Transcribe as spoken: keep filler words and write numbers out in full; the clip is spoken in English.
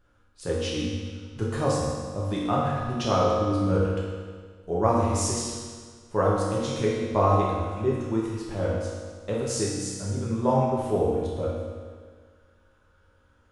said she, "the cousin of the unhappy child who was murdered, or rather his sister, for I was educated by and have lived with his parents ever since and even long before his birth."